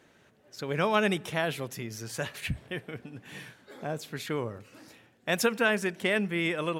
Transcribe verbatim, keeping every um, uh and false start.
So we don't want any casualties this afternoon, that's for sure. And sometimes it can be a little